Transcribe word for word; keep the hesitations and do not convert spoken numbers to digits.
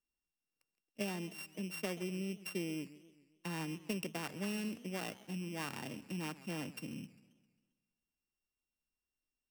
And, and so we need to um, think about when, what, and why in our parenting.